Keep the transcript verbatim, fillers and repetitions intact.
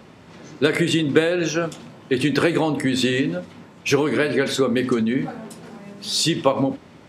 La cuisine belge est une très grande cuisine. Je regrette qu'elle soit méconnue. Si par mon